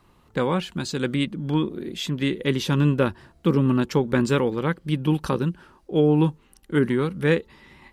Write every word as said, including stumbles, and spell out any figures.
de var. Mesela bir bu şimdi Elişa'nın da durumuna çok benzer olarak bir dul kadın oğlu ölüyor ve